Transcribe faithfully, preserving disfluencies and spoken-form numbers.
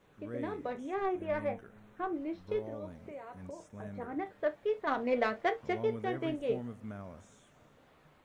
कितना बढ़िया आइडिया है। हम निश्चित रूप से आपको अचानक सबके सामने लाकर चकित कर देंगे।